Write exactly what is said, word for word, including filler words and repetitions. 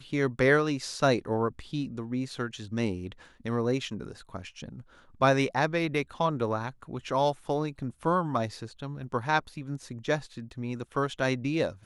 here barely cite or repeat the researches made in relation to this question by the Abbé de Condillac, which all fully confirmed my system and perhaps even suggested to me the first idea of